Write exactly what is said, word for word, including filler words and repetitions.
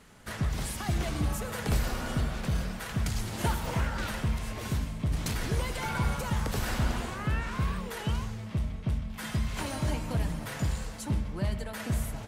타협할 거라면 총 왜 들었겠어?